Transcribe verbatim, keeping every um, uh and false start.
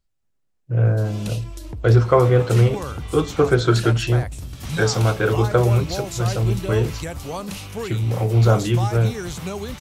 Mas eu ficava vendo também, todos os professores que eu tinha dessa matéria, eu gostava muito de conversar muito com eles. Tive alguns amigos, né?